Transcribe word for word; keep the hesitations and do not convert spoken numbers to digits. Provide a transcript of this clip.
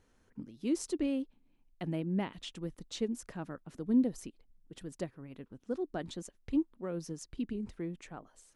They used to be, and they matched with the chintz cover of the window seat, which was decorated with little bunches of pink roses peeping through trellis.